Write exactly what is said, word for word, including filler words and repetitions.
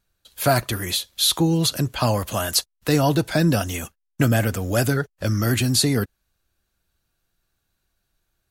Factories, schools, and power plants, they all depend on you. No matter the weather, emergency, or